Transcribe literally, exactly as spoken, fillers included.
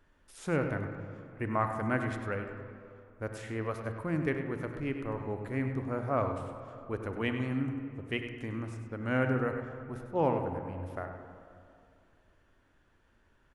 Certain, remarked the magistrate, that she was acquainted with the people who came to her house, with the women, the victims, the murderer, with all of them, in fact.